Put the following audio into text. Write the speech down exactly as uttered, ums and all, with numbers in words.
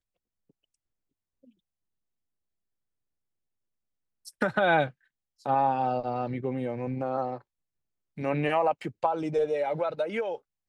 Ah, amico mio, non, non ne ho la più pallida idea. Guarda, io